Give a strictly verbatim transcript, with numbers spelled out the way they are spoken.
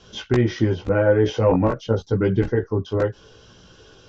Species vary so much as to be difficult to explain.